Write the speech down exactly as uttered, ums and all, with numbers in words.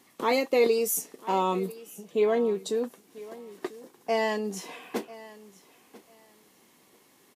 Hi, Atelis, um, here on YouTube, and